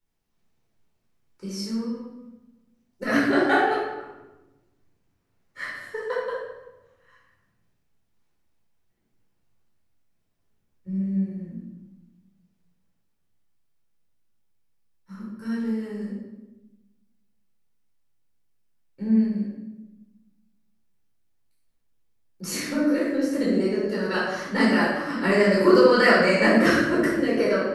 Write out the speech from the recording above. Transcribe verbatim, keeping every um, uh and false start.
でしょ？うん。わかる。うん。枕の下に入れるっていうのが、なんか、あれだよね、子供だよね。なんかわかんないけど。